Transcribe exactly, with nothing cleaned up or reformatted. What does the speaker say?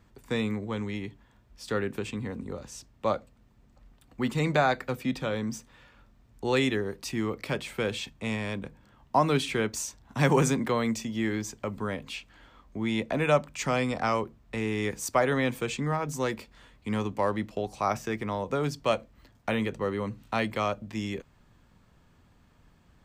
thing when we started fishing here in the U S. But we came back a few times later to catch fish, and on those trips, I wasn't going to use a branch. We ended up trying out a Spider-Man fishing rods, like, you know, the Barbie Pole Classic and all of those, but I didn't get the Barbie one. I got the